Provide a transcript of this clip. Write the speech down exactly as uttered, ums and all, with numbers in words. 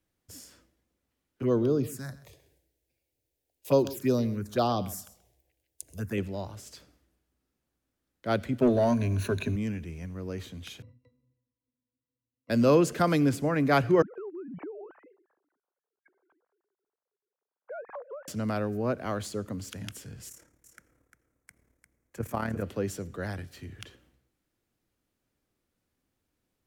who are really sick, folks dealing with jobs that they've lost. God, people longing for community and relationship. And those coming this morning, God, who are no matter what our circumstances, to find a place of gratitude.